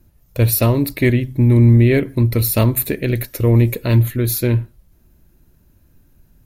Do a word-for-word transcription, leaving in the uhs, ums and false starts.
Der Sound geriet nunmehr unter sanfte Elektronik-Einflüsse.